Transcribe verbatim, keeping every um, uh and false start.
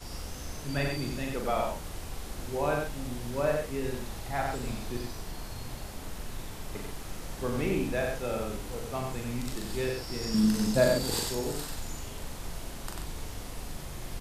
it makes me think about what what is happening to. For me, that's a, a something you should get in, in technical school.